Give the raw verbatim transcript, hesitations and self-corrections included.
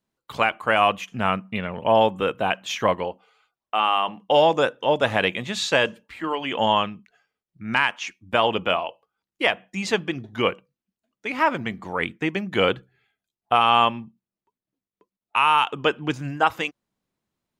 clap crowd, not, you know, all the that struggle, um, all the all the headache, and just said purely on match bell to bell. Yeah, these have been good. They haven't been great. They've been good, um, uh, but with nothing